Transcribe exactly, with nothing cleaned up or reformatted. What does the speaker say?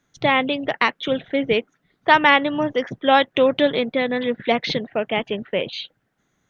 Understanding the actual physics, some animals exploit total internal reflection for catching fish.